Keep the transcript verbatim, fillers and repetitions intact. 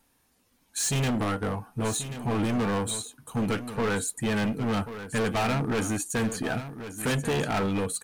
Sin embargo, los polímeros conductores tienen una elevada resistencia frente a los